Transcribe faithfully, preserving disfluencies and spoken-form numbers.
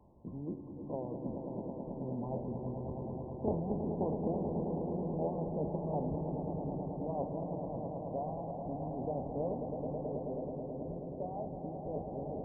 é muito importante mostra essa caminho no avanço da civilização, da